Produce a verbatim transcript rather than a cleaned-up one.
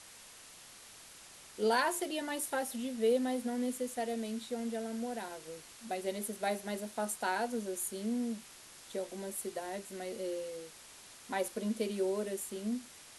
Lá seria mais fácil de ver, mas não necessariamente onde ela morava. Mas é nesses bairros mais afastados, assim, de algumas cidades, mais, é, mais pro interior, assim.